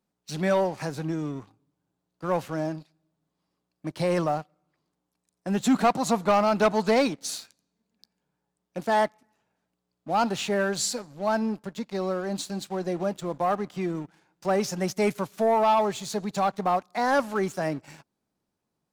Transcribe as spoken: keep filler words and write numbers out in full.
Jamil has a new girlfriend, Michaela, and the two couples have gone on double dates. In fact, Wanda shares one particular instance where they went to a barbecue place and they stayed for four hours. She said, we talked about everything.